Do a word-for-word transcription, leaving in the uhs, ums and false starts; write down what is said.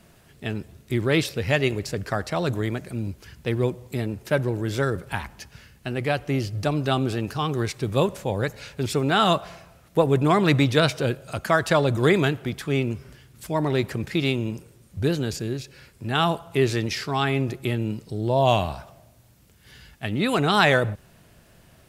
and erased the heading which said Cartel Agreement, and they wrote in Federal Reserve Act. And they got these dum-dums in Congress to vote for it. And so now what would normally be just a, a cartel agreement between formerly competing businesses now is enshrined in law. And you and I are